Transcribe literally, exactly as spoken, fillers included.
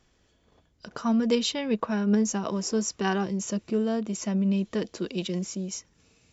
accommodation requirements are also spelled out in circular disseminated to agencies